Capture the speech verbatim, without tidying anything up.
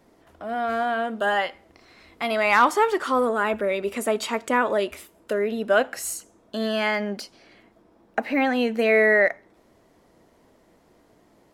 Uh, but anyway, I also have to call the library because I checked out like thirty books, and apparently they're